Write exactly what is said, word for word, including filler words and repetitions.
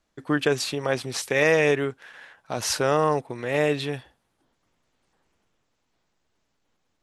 Você curte assistir mais mistério, ação, comédia?